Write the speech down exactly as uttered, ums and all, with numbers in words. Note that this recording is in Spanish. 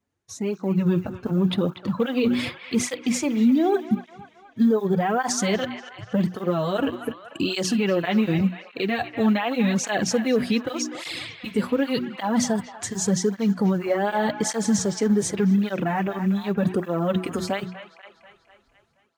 Sí, como que me impactó mucho. Te juro que ese, ese niño lograba ser perturbador y eso que era un anime. Era un anime, o sea, son dibujitos y te juro que daba esa sensación de incomodidad, esa sensación de ser un niño raro, un niño perturbador que tú sabes